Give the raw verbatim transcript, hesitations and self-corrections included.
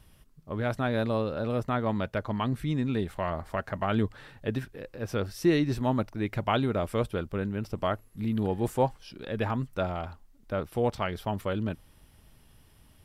og vi har snakket allerede, allerede snakket om, at der kom mange fine indlæg fra, fra Carvalho. Er det, altså, ser I det som om, at det er Carvalho, der er førstevalg på den venstre bak lige nu, og hvorfor er det ham, der, der foretrækkes frem for Elmand?